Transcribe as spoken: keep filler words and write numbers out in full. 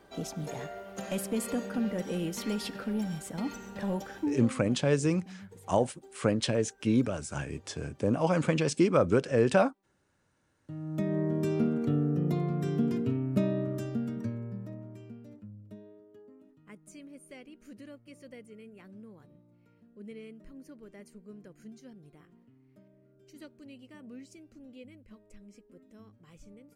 계십니다. 에스비에스 닷 컴 닷 에이유 슬래시 코리안에서 더욱 im Franchising auf Franchisegeberseite. Denn auch ein Franchisegeber wird älter. 아침 햇살이 부드럽게 쏟아지는 양로원. 오늘은 평소보다 조금 더 분주합니다. 추석 분위기가 물씬 풍기는 벽 장식부터 맛있는